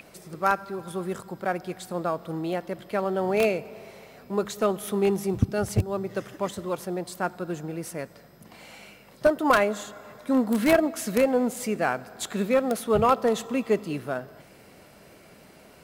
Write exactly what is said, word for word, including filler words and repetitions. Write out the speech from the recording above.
Neste debate eu resolvi recuperar aqui a questão da autonomia, até porque ela não é uma questão de sumenos importância no âmbito da proposta do Orçamento de Estado para dois mil e sete. Tanto mais que um Governo que se vê na necessidade de escrever na sua nota explicativa